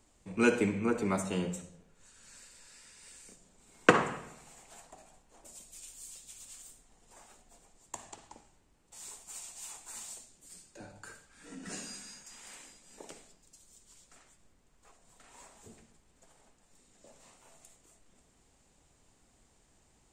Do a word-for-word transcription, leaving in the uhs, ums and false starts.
Letím, letím na stenec. Tak.